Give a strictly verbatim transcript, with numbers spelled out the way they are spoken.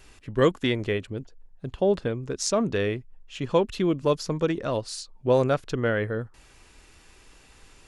She broke the engagement and told him that someday she hoped he would love somebody else well enough to marry her.